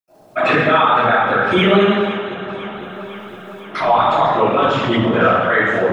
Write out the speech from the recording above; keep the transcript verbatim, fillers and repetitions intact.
to God about their healing. Oh, I talked to a bunch of people that I prayed for.